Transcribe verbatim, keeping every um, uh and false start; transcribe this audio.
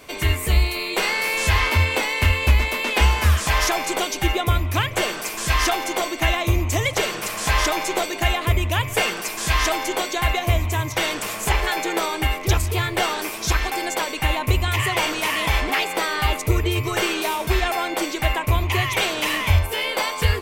Shout it out to keep your man content. Shout it out because you're intelligent. Shout it out because you had the God sent. Shout it out you have your health and strength. Second to none, just can't done. Shout out in the style because you're big and say when we are the nice nights, goody goody. Yeah, we are on things, you better come catch me.